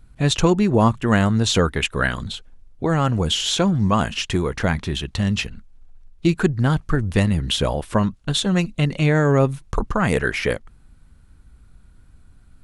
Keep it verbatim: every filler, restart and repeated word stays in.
As Toby walked around the circus grounds, whereon was so much to attract his attention, he could not prevent himself from assuming an air of proprietorship.